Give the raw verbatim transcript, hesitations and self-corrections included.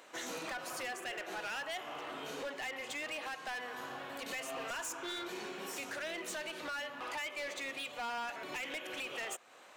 gab es zuerst eine Parade und eine Jury hat dann die besten Masken gekrönt, sage ich mal. Teil der Jury war ein Mitglied des